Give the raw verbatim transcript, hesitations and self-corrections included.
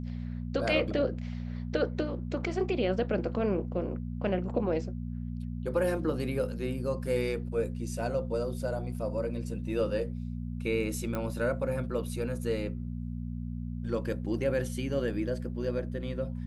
¿Tú qué, Claro, tú, claro. tú, tú, tú qué sentirías de pronto con, con, con algo como eso? Yo, por ejemplo, digo, digo que pues quizá lo pueda usar a mi favor en el sentido de que si me mostrara, por ejemplo, opciones de lo que pude haber sido, de vidas que pude haber tenido,